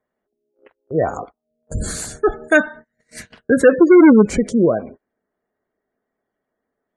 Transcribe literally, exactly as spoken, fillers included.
Yeah. This episode is a tricky one.